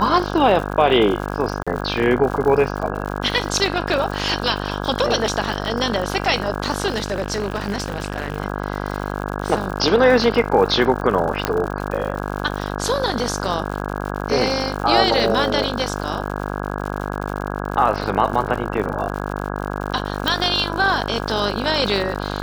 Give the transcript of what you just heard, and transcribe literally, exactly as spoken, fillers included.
まずはやっぱり、そうですね、中国語ですかね。中国語、まあ、ほとんどの人は、なんだろう、世界の多数の人が中国語話してますからね。まあ、自分の友人結構中国の人多くて。あ、そうなんですか。えー、いわゆるマンダリンですか？あ、そうですね、マンダリンっていうのは。あ、マンダリンは、えっと、いわゆる